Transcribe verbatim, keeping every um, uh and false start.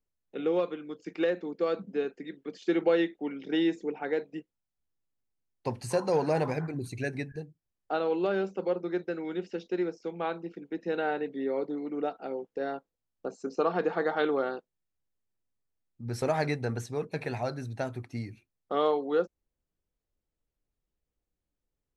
اللي هو بالموتوسيكلات وتقعد تجيب تشتري بايك والريس والحاجات دي. طب تصدق والله انا بحب الموتوسيكلات جدا. انا والله يا اسطى برضه جدا ونفسي اشتري، بس هم عندي في البيت هنا يعني بيقعدوا يقولوا لا وبتاع. بس بصراحة دي حاجة حلوة يعني. بصراحه جدا، بس بيقول لك الحوادث بتاعته كتير. اه ويا